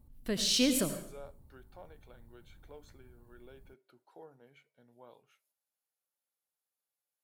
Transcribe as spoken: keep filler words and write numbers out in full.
For shizzle. It's a Brittonic language closely related to Cornish and Welsh.